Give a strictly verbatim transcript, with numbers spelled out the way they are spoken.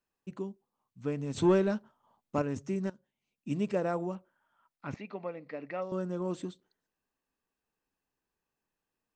Venezuela, Palestina y Nicaragua, así como el encargado de negocios